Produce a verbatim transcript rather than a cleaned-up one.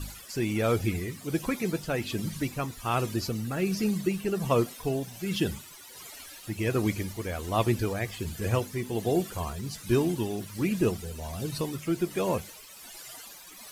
C E O here with a quick invitation to become part of this amazing beacon of hope called Vision. Together we can put our love into action to help people of all kinds build or rebuild their lives on the truth of God.